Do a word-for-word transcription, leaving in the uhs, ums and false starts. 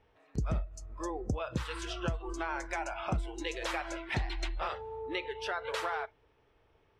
Uh, grew up just a struggle, now I gotta hustle, nigga got the pack. Uh, nigga tried to ride.